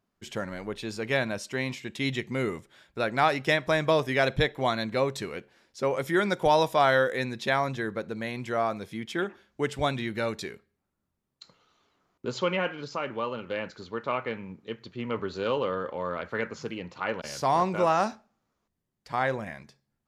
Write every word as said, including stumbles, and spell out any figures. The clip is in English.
tournament, which is, again, a strange strategic move. But like, no, you can't play in both. You got to pick one and go to it. So if you're in the qualifier in the Challenger, but the main draw in the future, which one do you go to? This one you had to decide well in advance, because we're talking Itapema, Brazil, or or I forget the city in Thailand. Songkhla, Thailand.